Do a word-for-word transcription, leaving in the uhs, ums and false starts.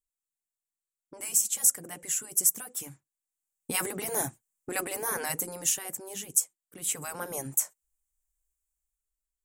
Да и сейчас, когда пишу эти строки, я влюблена. Влюблена, но это не мешает мне жить. Ключевой момент.